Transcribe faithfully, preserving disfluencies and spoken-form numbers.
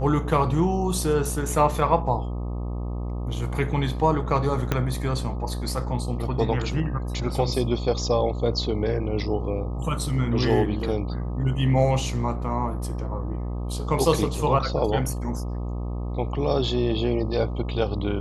Pour le cardio, c'est c'est- c'est à faire à part. Je préconise pas le cardio avec la musculation parce que ça consomme trop D'accord, donc tu, d'énergie. La tu me musculation, conseilles de faire ça en fin de semaine, un jour, euh, en fin de semaine, un jour au oui, week-end. le, le dimanche matin, et cetera. Oui. C'est- Comme ça, Ok, ça te fera donc la ça va. quatrième séance. Donc là, j'ai j'ai une idée un peu claire de,